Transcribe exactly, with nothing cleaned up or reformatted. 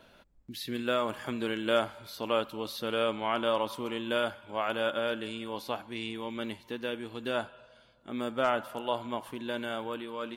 بسم الله والحمد لله والصلاة والسلام على رسول الله وعلى آله وصحبه ومن اهتدى بهداه. أما بعد، فاللهم اغفر لنا ولوالدينا